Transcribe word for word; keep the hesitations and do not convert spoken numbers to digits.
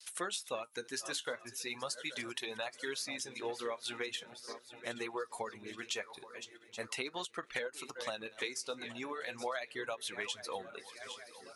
first thought that this discrepancy must be due to inaccuracies in the older observations, and they were accordingly rejected, and tables prepared for the planet based on the newer and more accurate observations only.